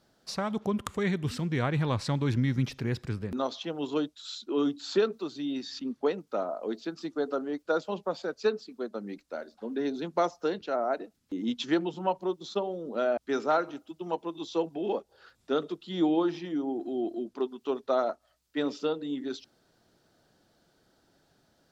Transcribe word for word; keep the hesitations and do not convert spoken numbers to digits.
Passado, quanto que foi a redução de área em relação a dois mil e vinte e três, presidente? Nós tínhamos oitocentos e cinquenta mil hectares, fomos para setecentos e cinquenta mil hectares. Então, reduzimos bastante a área e tivemos uma produção, é, apesar de tudo, uma produção boa. Tanto que hoje o, o, o produtor está pensando em investir